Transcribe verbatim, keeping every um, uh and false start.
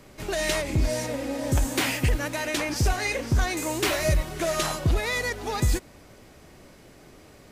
And I got it inside, I ain't gonna let it go.